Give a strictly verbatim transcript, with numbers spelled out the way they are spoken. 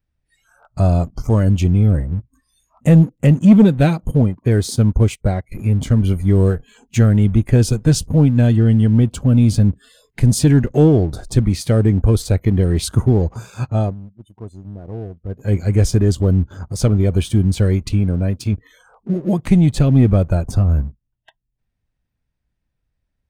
uh, for engineering. And and even at that point, there's some pushback in terms of your journey, because at this point now you're in your mid-twenties and considered old to be starting post-secondary school, um, which of course isn't that old, but I, I guess it is when some of the other students are eighteen or nineteen. What can you tell me about that time?